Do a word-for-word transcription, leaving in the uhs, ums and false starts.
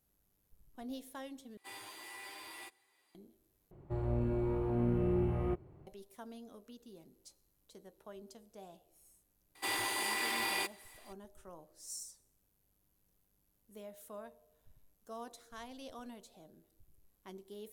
When he found him becoming obedient to the point of death, even death on a cross. Therefore, God highly honored him and gave